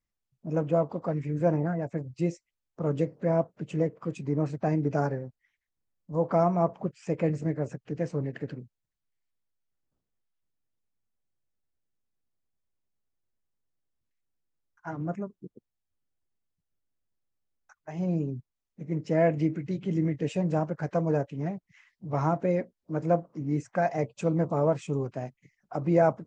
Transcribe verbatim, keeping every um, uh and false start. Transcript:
मतलब जो आपको कंफ्यूजन है ना, या फिर जिस प्रोजेक्ट पे आप पिछले कुछ दिनों से टाइम बिता रहे हो, वो काम आप कुछ सेकंड्स में कर सकते थे सोनेट के थ्रू. हाँ मतलब, नहीं, लेकिन चैट जीपीटी की लिमिटेशन जहाँ पे खत्म हो जाती है, वहां पे मतलब ये इसका एक्चुअल में पावर शुरू होता है. अभी आप